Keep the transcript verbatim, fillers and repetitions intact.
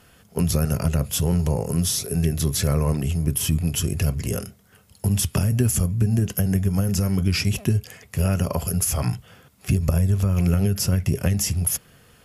und seine Adaption bei uns in den sozialräumlichen Bezügen zu etablieren. Uns beide verbindet eine gemeinsame Geschichte, gerade auch in F A M. Wir beide waren lange Zeit die einzigen